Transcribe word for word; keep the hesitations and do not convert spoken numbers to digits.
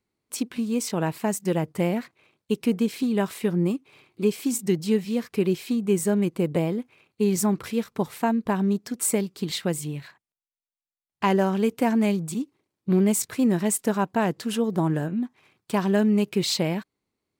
multipliés sur la face de la terre, et que des filles leur furent nées, les fils de Dieu virent que les filles des hommes étaient belles, et ils en prirent pour femmes parmi toutes celles qu'ils choisirent. Alors l'Éternel dit, « Mon esprit ne restera pas à toujours dans l'homme, car l'homme n'est que chair,